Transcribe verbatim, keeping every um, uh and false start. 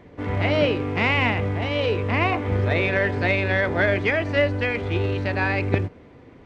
Hey, huh, hey, huh? Sailor, sailor, where's your sister? She said I could...